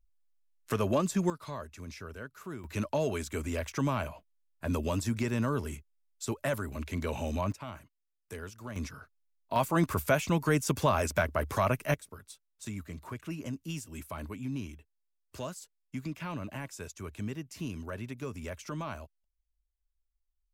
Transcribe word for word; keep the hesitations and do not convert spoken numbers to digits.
For the ones who work hard to ensure their crew can always go the extra mile, and the ones who get in early so everyone can go home on time, there's Grainger, offering professional-grade supplies backed by product experts so you can quickly and easily find what you need. Plus, you can count on access to a committed team ready to go the extra mile